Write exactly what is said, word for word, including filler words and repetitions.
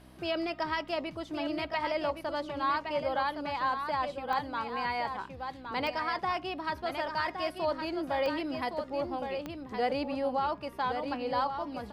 PM ने कहा कि अभी कुछ महीने पहले लोकसभा चुनाव के दौरान मैं आपसे आशीर्वाद मांगने आया था। मैंने कहा था कि भाजपा सरकार के सौ दिन बड़े ही महत्वपूर्ण होंगे। गरीब युवाओं, किसानों, महिलाओं को